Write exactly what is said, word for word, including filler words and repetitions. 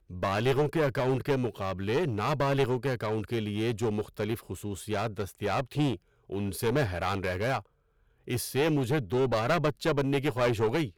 بالغوں کے اکاؤنٹ کے مقابلے نابالغوں کے اکاؤنٹ کے لیے جو مختلف خصوصیات دستیاب تھیں ان سے میں حیران رہ گیا۔ اس سے مجھے دوبارہ بچہ بننے کی خواہش ہو گئی۔